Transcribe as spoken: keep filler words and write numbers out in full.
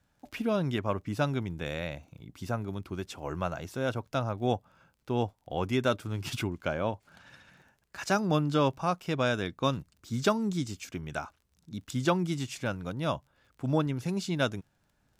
필요한 게 바로 비상금인데 이 비상금은 도대체 얼마나 있어야 적당하고 또 어디에다 두는 게 좋을까요? 가장 먼저 파악해 봐야 될 건 비정기 지출입니다. 이 비정기 지출이라는 건요. 부모님 생신이라든가